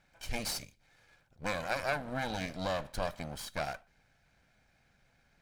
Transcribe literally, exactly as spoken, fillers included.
Casey. Man, I, I really love talking with Scott.